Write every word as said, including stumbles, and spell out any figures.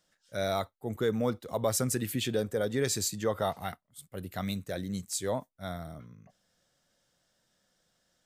eh, comunque molto, abbastanza difficile da interagire se si gioca a, praticamente all'inizio, ehm,